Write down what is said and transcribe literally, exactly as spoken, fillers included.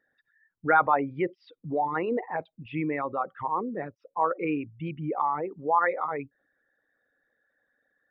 rabbi yitzwine at gmail dot com. That's R A B B I Y I